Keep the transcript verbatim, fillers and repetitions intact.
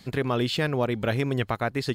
Menteri Malaysia Anwar Ibrahim menyepakati